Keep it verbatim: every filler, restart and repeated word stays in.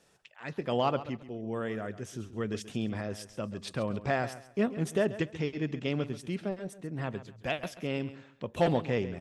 I think a lot of people worried, all right, this is where this team has stubbed its toe in the past. You know, instead dictated the game with its defense, didn't have its best game, but Paul Mulcahy, man,